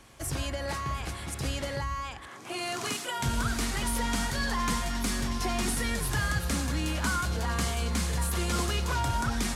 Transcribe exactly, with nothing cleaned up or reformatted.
Speed the light, speed the light. Here we go, like satellites, chasing stars, but we are blind. Still we grow.